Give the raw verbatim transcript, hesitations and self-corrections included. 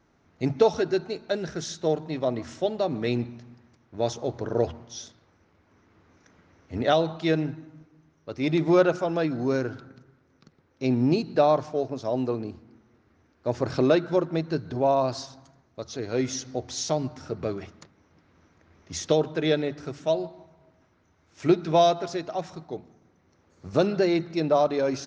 En tog het dit nie ingestort nie, want die fondament was op rots. En elkeen wat hierdie woorde van my hoor, en nie daarvolgens handel nie, kan vergelyk word met 'n dwaas wat sy huis op sand gebou het. Die stortreën het geval, vloedwaters het afgekom, winde het teen daardie huis